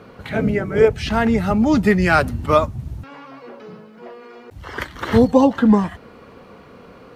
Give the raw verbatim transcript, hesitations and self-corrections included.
کەمی ئەمەوێ پیشانی هەموو دنیات بە. ئۆ باوکمە